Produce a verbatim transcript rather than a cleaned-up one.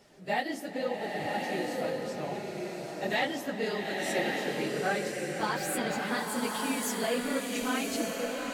That is the bill that the country is focused on, and that is the bill that the Senate should be debating. But Senator Hanson accused Labor of trying to